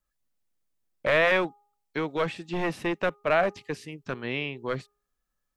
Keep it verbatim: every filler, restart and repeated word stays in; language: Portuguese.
É, eu, eu gosto de receita prática, assim, também. Gosto